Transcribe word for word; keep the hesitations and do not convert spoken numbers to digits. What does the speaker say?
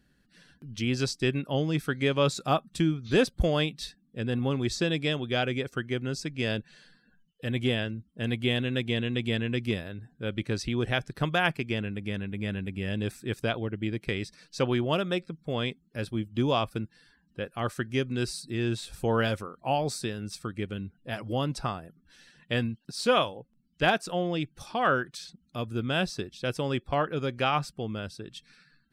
Jesus didn't only forgive us up to this point, and then when we sin again, we got to get forgiveness again and again and again and again and again and again, uh, because he would have to come back again and again and again and again if, if that were to be the case. So we want to make the point, as we do often, that our forgiveness is forever. All sins forgiven at one time. And so that's only part of the message. That's only part of the gospel message.